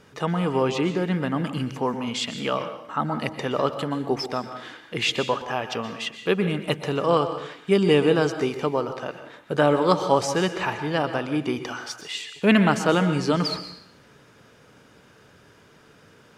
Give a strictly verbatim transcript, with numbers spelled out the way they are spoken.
تا ما یه واژه‌ای داریم به نام اینفورمیشن یا همون اطلاعات که من گفتم اشتباه ترجمه میشه. ببینین اطلاعات یه لول از دیتا بالاتره و در واقع حاصل تحلیل اولیه دیتا هستش. ببینین مثلا میزان